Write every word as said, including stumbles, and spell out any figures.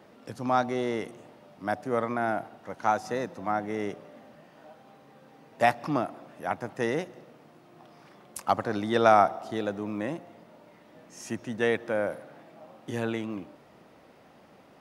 එතුමාගේ මැතිවරණ ප්‍රකාශය එතුමාගේ දැක්ම යටතේ අපට ලියලා කියලා දුන්නේ සිටිජයට ඉහළින්